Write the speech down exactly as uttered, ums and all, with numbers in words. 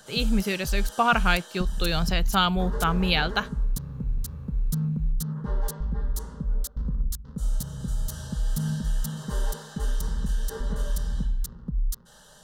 Ihmisyydessä yksi parhaita juttuja on se, että saa muuttaa mieltä.